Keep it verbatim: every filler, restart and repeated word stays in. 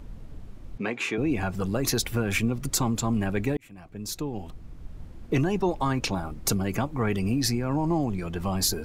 Make sure you have the latest version of the TomTom navigation app installed. Enable iCloud to make upgrading easier on all your devices.